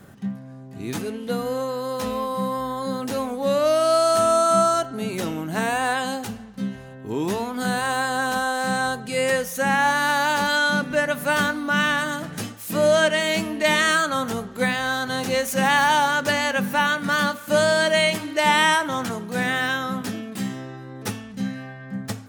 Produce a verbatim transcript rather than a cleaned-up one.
If the Lord don't want me on high, on high, I guess I better find my footing down on the ground. I guess I better find my footing down on the ground.